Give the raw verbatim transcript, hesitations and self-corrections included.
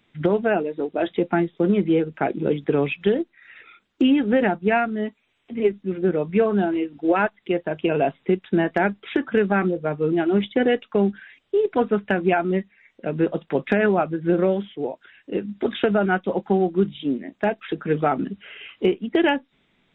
zdrowe, ale zauważcie Państwo, niewielka ilość drożdży i wyrabiamy, kiedy jest już wyrobione, ono jest gładkie, takie elastyczne, tak, przykrywamy bawełnianą ściereczką i pozostawiamy, aby odpoczęło, aby wyrosło. Potrzeba na to około godziny, tak, przykrywamy. I teraz